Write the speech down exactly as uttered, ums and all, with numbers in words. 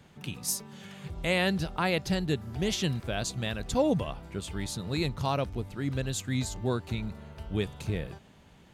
Rockies. And I attended Mission Fest Manitoba just recently and caught up with three ministries working with kids.